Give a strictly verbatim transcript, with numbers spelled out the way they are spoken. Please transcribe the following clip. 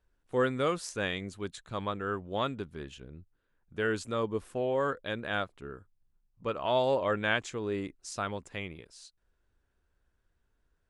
For in those things which come under one division, there is no before and after, but all are naturally simultaneous.